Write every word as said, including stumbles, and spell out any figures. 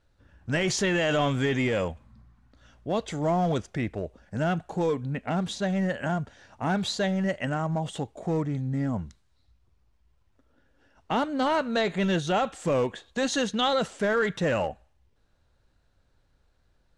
And they say that on video. What's wrong with people? And I'm quoting, I'm saying it, and I'm, I'm saying it, and I'm also quoting them. I'm not making this up, folks. This is not a fairy tale.